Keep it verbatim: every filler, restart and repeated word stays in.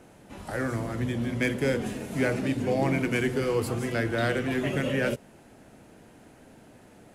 I don't know. I mean, in America, you have to be born in America or something like that. I mean, every country has